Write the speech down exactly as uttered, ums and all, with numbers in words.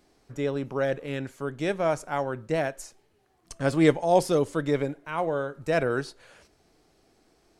daily bread, and forgive us our debts, as we have also forgiven our debtors.